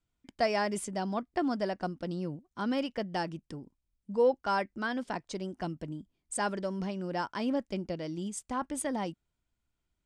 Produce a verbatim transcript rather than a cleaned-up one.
ತಯಾರಿಸಿದ ಮೊಟ್ಟಮೊದಲ ಕಂಪನಿಯು ಅಮೆರಿಕದ್ದಾಗಿತ್ತು, ಗೋ-ಕಾರ್ಟ್ ಮ್ಯಾನುಫ್ಯಾಕ್ಚರಿಂಗ್ ಕಂಪನಿ, ಸಾವಿರದ ಒಂಬೈನೂರ ಐವತ್ತೆಂಟರಲ್ಲಿ ಸ್ಥಾಪಿಸಲಾಯಿತು.